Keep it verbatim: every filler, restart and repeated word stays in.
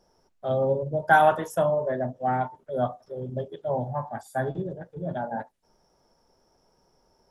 ờ, mua cao ate sô về làm quà cũng được, rồi mấy cái đồ hoa quả sấy rồi các thứ ở Đà Lạt.